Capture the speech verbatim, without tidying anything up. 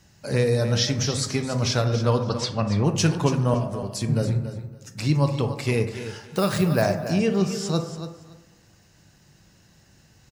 אנשים שעוסקים למשל מאוד בצורניות של קולנוע, ורוצים להדגים אותו כדרכים להעיר סרט...